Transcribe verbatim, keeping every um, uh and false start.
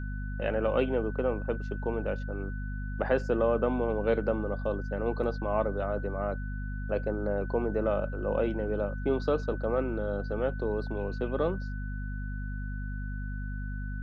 يعني لو اجنبي وكده ما بحبش الكوميدي، عشان بحس اللي هو دمهم غير دمنا خالص. يعني ممكن اسمع عربي عادي معاك، لكن كوميدي لا. لو اجنبي لا. في مسلسل كمان سمعته اسمه سيفرانس.